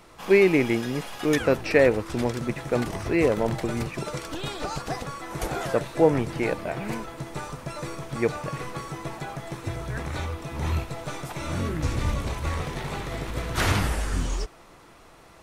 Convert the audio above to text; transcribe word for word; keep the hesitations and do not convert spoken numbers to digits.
Вылили, не стоит отчаиваться, может быть в конце вам повезет. Запомните это. Ёпта.